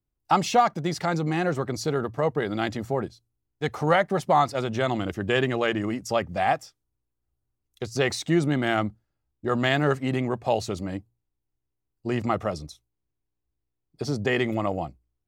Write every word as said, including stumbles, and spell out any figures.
I'm shocked that these kinds of manners were considered appropriate in the nineteen forties. The correct response as a gentleman, if you're dating a lady who eats like that, is to say, excuse me, ma'am, your manner of eating repulses me. Leave my presence. This is dating one oh one.